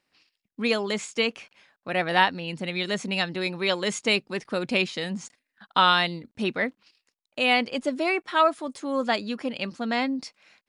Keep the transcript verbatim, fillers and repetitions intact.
realistic, whatever that means. And if you're listening, I'm doing realistic with quotations on paper. And it's a very powerful tool that you can implement